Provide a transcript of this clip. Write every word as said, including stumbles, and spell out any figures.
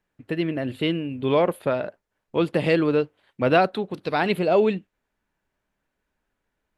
ابتدي من ألفين دولار، فقلت حلو ده. بدأته كنت بعاني في الأول.